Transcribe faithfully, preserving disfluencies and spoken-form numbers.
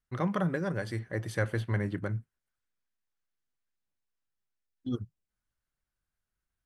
Kamu pernah dengar nggak sih I T Service Management? Hmm.